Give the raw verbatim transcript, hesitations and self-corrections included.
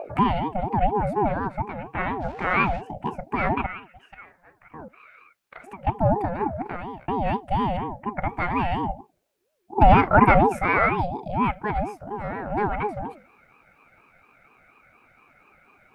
organizar y, y ver cuáles son una buena solución.